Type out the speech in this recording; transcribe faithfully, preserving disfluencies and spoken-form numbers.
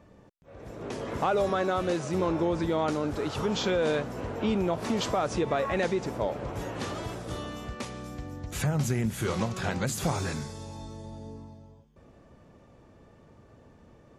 Hallo, mein Name ist Simon Gosejorn und ich wünsche Ihnen noch viel Spaß hier bei N R W T V. Fernsehen für Nordrhein-Westfalen.